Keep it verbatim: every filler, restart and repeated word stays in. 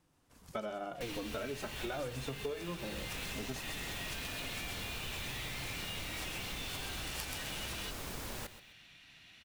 para encontrar esas claves, esos códigos, eh, entonces...